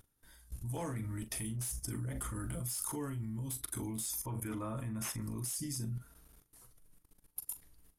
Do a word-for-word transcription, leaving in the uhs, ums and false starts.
Waring retains the record of scoring most goals for Villa in a single season.